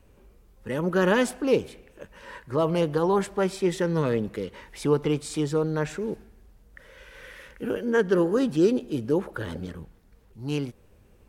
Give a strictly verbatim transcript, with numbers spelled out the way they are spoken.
Прям гора с плеч. Главное, галош почти новенькая. Всего третий сезон ношу. На другой день иду в камеру. Нельзя.